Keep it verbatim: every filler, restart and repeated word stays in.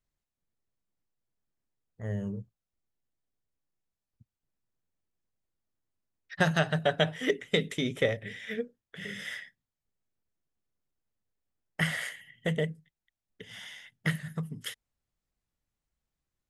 Ừ. ठीक है।